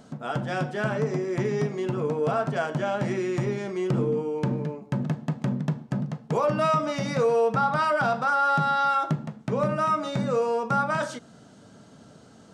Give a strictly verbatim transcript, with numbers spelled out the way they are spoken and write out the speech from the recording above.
Ajaja Emilo, Ajaja Emilo. Olomi o Baba Raba, Olomi o Baba Shi.